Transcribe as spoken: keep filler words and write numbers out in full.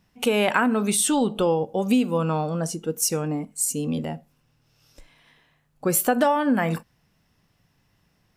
che hanno vissuto o vivono una situazione simile. Questa donna, il